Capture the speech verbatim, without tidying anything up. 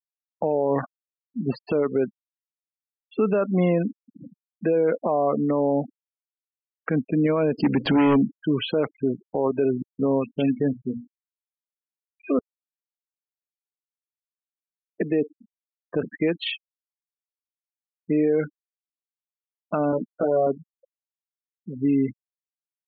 or disturbed. So that means there are no continuity between two surfaces, or there is no tangency. So edit the sketch here and add the